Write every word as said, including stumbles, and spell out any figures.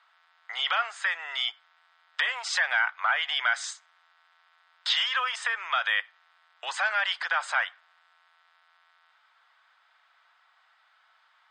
にばん線に電車が参ります。黄色い線までお下がりください。